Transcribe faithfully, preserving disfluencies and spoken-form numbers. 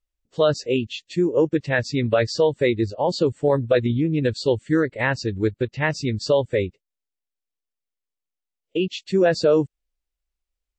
plus H two O. Potassium bisulfate is also formed by the union of sulfuric acid with potassium sulfate H two S O